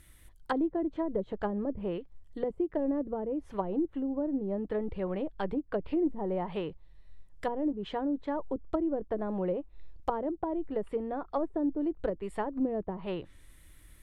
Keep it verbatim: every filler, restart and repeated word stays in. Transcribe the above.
अलीकडच्या दशकांमध्ये लसीकरणाद्वारे स्वाईन फ्लूवर नियंत्रण ठेवणे अधिक कठीण झाले आहे, कारण विषाणूच्या उत्परिवर्तनामुळे पारंपरिक लसींना असंतुलित प्रतिसाद मिळत आहे.